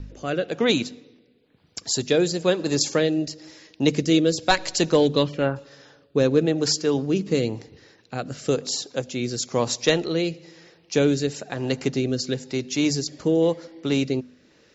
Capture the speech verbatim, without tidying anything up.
Pilate agreed. So Joseph went with his friend Nicodemus back to Golgotha, where women were still weeping at the foot of Jesus' cross. Gently, Joseph and Nicodemus lifted Jesus' poor, bleeding